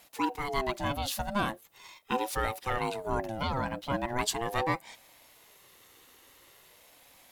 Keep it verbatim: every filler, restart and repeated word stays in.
pre-pandemic levels for the month, heading for North Carolina's record near unemployment rates in November.